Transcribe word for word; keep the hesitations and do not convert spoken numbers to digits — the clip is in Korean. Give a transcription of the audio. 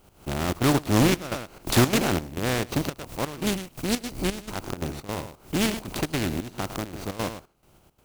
아, 그리고 정의가, 정의라는 게 진짜 바로 이, 이, 이 사건에서, 이 구체적인 이 사건에서